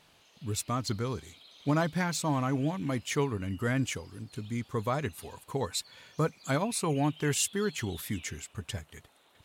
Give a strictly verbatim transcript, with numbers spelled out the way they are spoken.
Responsibility. When I pass on, I want my children and grandchildren to be provided for, of course, but I also want their spiritual futures protected.